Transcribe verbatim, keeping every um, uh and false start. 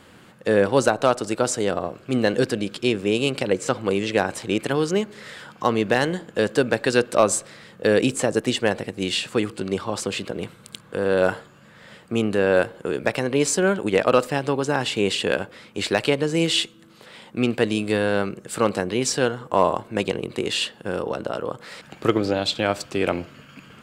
Hozzá tartozik az, hogy a minden ötödik év végén kell egy szakmai vizsgát létrehozni, amiben többek között az így szerzett ismereteket is fogjuk tudni hasznosítani. Mind backend részről, ugye adatfeldolgozás és, és lekérdezés, mind pedig frontend részről, a megjelenítés oldalról. A programozás nyelvtér